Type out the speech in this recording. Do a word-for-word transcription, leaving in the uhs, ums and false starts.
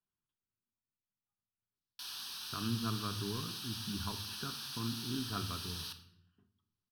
San Salvador ist die Hauptstadt von El Salvador.